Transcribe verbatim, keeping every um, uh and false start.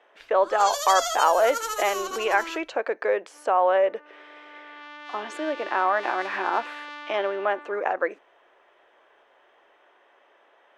filled out our ballots, and we actually took a good solid, honestly, like an hour, an hour and a half, and we went through everything.